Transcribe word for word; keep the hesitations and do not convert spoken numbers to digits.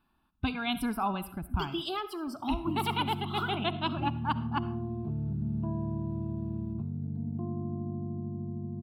But your answer is always Chris Pine. But the answer is always Chris Pine. Like,